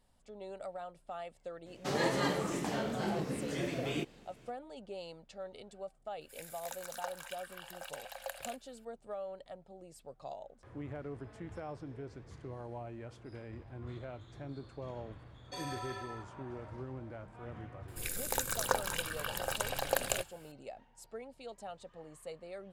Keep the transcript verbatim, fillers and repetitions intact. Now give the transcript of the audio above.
Afternoon around five thirty, a friendly game turned into a fight involving about a dozen people. Punches were thrown and police were called. We had over two thousand visits to R Y yesterday, and we have ten to twelve individuals who have ruined that for everybody. This is the video that was posted on social media. Springfield Township Police say they are